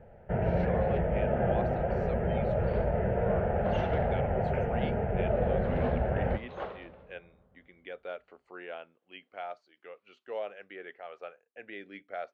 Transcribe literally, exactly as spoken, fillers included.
Charlotte and Boston southeastern. Pacific, then it's free, and those are on the free feed, and you can get that for free on League Pass. So you go just go on N B A dot com. It's on N B A League Pass